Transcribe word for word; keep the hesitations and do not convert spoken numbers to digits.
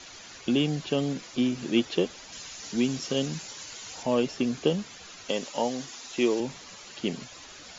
Lim Cherng Yih Richard, Vincent Hoisington, and Ong Tjoe Kim.